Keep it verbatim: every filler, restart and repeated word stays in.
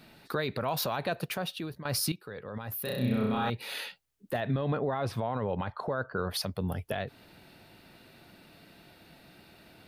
great. But also I got to trust you with my secret or my thing or my, that moment where I was vulnerable, my quirk or something like that.